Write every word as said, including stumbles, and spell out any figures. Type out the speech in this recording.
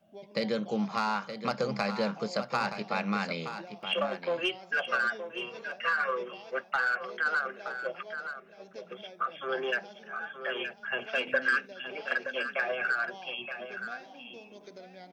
แต่เดือนกุมภามาถึงท้ายเดือนพฤษภาที่ผ่านมานี่ช่วงโควิดระบาดทางวัดป่าถ้าเราถ้าเราถ้าเราส่วนเนี่ยในใส่สถานที่การกระจายอาหาร